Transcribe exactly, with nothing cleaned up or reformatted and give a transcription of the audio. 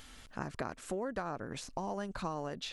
I've got four daughters, all in college.